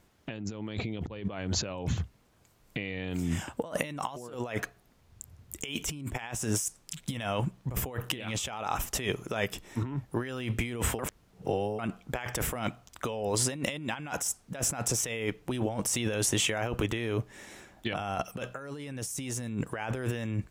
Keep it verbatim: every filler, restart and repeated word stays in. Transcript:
Enzo making a play by himself, and well, and also or, like eighteen passes, you know, before getting yeah. a shot off too. Like mm-hmm. really beautiful back to front goals, and and I'm not. That's not to say we won't see those this year. I hope we do. Yeah. Uh, but early in the season, rather than